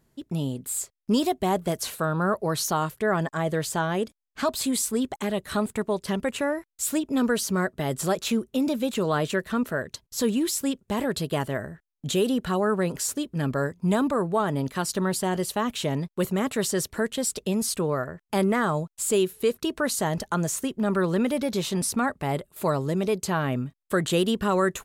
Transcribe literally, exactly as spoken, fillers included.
needs. Need a bed that's firmer or softer on either side? Helps you sleep at a comfortable temperature? Sleep Number smart beds let you individualize your comfort, so you sleep better together. J D Power ranks Sleep Number number one in customer satisfaction with mattresses purchased in-store. And now, save fifty percent on the Sleep Number Limited Edition smart bed for a limited time. For J D Power